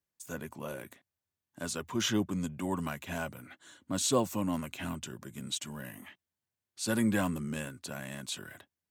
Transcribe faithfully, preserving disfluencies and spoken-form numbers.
Aesthetic leg. As I push open the door to my cabin, my cell phone on the counter begins to ring. Setting down the mint, I answer it.